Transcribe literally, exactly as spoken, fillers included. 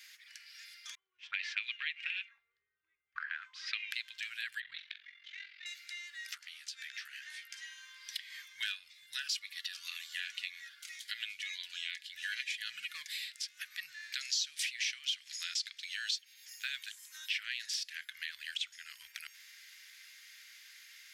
Should I celebrate that? Perhaps. Some people do it every week. For me, it's a big triumph. Well, last week I did a lot of yakking. I'm going to do a little yakking here. Actually, I'm going to go... I've been done so few shows over the last couple of years. I have a giant stack of mail here, so we're going to open up